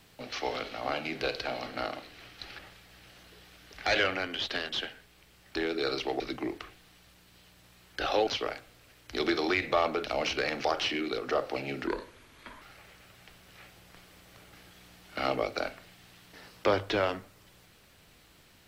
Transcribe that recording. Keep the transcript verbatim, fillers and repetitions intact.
For it now. I need that tower now. I don't understand, sir. Dear, the others will with the group. The whole? That's right. You'll be the lead bomber. I want you to aim, watch you. They'll drop when you drop. How about that? But, um...